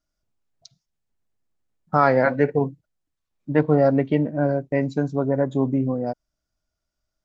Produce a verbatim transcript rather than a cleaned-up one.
हाँ यार देखो, देखो यार लेकिन टेंशन वगैरह जो भी हो यार,